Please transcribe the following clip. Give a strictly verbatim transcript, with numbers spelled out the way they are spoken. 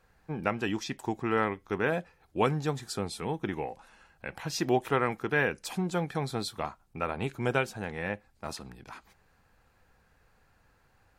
남자 육십구 킬로그램급의 원정식 선수 그리고 팔십오 킬로그램급의 천정평 선수가 나란히 금메달 사냥에 나섭니다.